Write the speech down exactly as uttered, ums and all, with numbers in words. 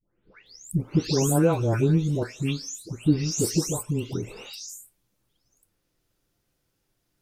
Il faut que l'on alerte vers Venise Mathieu et saisit cette opportunité.